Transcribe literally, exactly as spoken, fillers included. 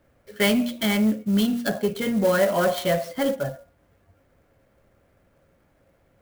French and means a kitchen boy or chef's helper.